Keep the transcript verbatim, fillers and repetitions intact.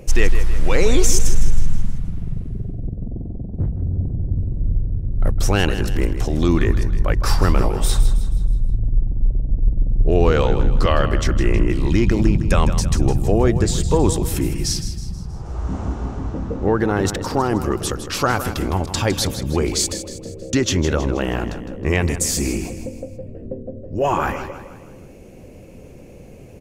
Stick waste? Our planet is being polluted by criminals. Oil and garbage are being illegally dumped to avoid disposal fees. Organized crime groups are trafficking all types of waste, ditching it on land and at sea. Why?